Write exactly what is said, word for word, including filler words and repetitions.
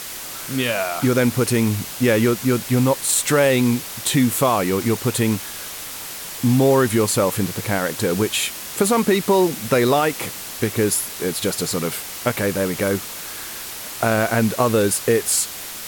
Yeah. You're then putting, yeah, you're you're you're not straying too far. You're you're putting more of yourself into the character, which for some people they like because it's just a sort of, okay, there we go. Uh, and others, it's